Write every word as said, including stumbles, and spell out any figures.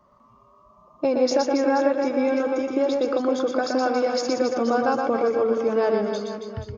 En esa ciudad recibió noticias de cómo su casa había sido tomada por revolucionarios.